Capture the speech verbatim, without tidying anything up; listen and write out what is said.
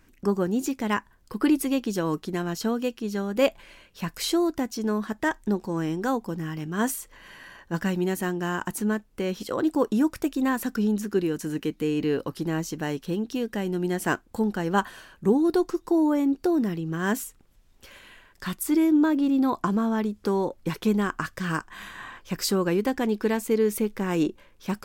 ごごにじから国立劇場沖縄小劇場で百姓たちの旗の公演が行われます。若い皆さんが集まって非常にこう意欲的な作品作りを続けている沖縄芝居研究会の皆さん、今回は朗読公演となります。活連間切りの雨割りと焼けな赤、百姓が豊かに暮らせる世界、百